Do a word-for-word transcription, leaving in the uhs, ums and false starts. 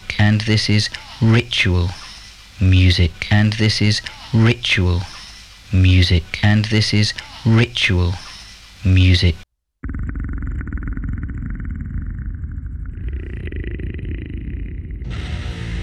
And this is ritual music. And this is ritual music. And this is ritual music.